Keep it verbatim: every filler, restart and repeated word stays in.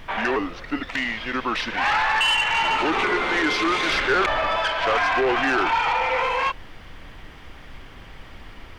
Yul, Philippine University. Unfortunately, a service error. Shots ball here.